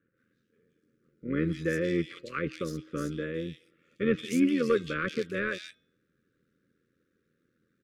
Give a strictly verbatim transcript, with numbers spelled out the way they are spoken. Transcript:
Wednesday, twice on Sunday. And it's easy to look back at that